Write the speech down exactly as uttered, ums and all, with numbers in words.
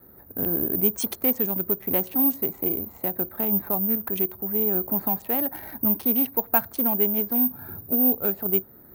euh, d'étiqueter ce genre de population. C'est, c'est, c'est à peu près une formule que j'ai trouvée euh, consensuelle. Donc qui vivent pour partie dans des maisons ou euh, sur des